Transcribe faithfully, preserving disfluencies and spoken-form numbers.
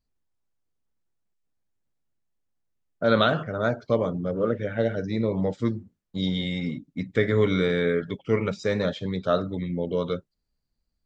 انا معاك انا معاك طبعا، ما بقول لك هي حاجه حزينه، والمفروض ي- يتجهوا لدكتور نفساني عشان يتعالجوا من الموضوع ده.